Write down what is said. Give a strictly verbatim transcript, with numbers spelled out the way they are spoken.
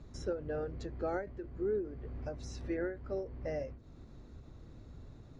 Also known to guard the brood of spherical eggs.